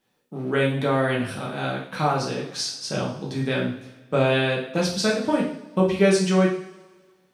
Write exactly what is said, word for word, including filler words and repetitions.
Rengar and uh, Kha'Zix, so we'll do them. But that's beside the point. Hope you guys enjoyed.